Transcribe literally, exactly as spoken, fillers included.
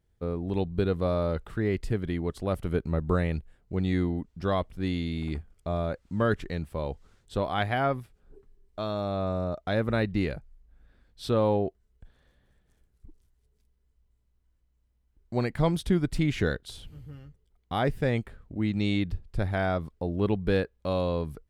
a little bit of uh, creativity, what's left of it in my brain, when you dropped the uh, merch info. So I have, uh, I have an idea. So when it comes to the T-shirts, mm-hmm. I think we need to have a little bit of